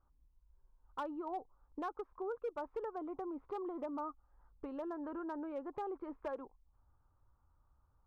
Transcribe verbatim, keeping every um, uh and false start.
అయ్యో, నాకు స్కూల్కి బస్సులో వెళ్ళటం ఇష్టం లేదమ్మా. పిల్లలందరూ నన్ను ఎగతాళి చేస్తారు.